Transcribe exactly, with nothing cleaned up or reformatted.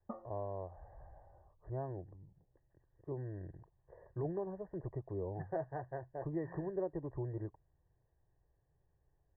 어, 그냥 좀 롱런 하셨으면 좋겠고요. 그게 그분들한테도 좋은 일일